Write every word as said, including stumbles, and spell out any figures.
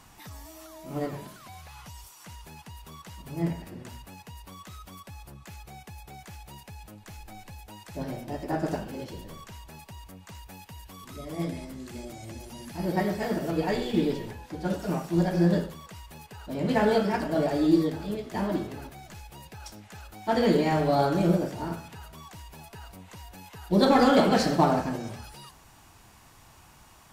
对，它它它长这个形式。还是还是还是整个 V I 一制就行了，就正正好符合他的身份。对，为啥说要给他整个 V I 一制呢？因为单模里面嘛，它这个里面我没有那个啥，我这块儿有两个神话了，看见没有？